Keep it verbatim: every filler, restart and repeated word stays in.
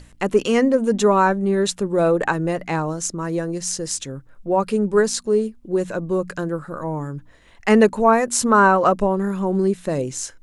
At the end of the drive nearest the road, I met Alice, my youngest sister, walking briskly with a book under her arm, and a quiet smile upon her homely face.